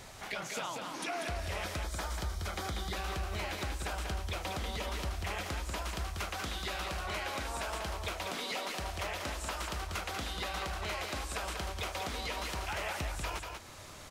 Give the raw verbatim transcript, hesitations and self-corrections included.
Canção.